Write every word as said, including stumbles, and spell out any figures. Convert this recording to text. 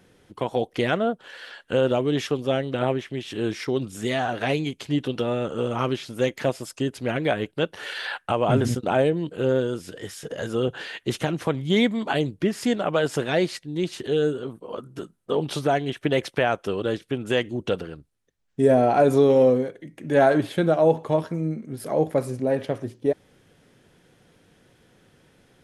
koche auch gerne. Äh, da würde ich schon sagen, da habe ich mich äh, schon sehr reingekniet und da äh, habe ich sehr krasse Skills mir angeeignet. Aber alles Mhm. in allem, äh, es ist, also ich kann von jedem ein bisschen, aber es reicht nicht, äh, um zu sagen, ich bin Experte oder ich bin sehr gut da drin. Ja, also, ja, ich finde auch, Kochen ist auch, was ich leidenschaftlich gerne